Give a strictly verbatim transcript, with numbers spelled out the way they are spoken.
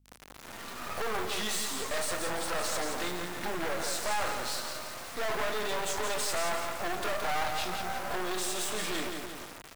Como disse, essa demonstração tem duas fases, e agora iremos começar outra parte com esse sujeito.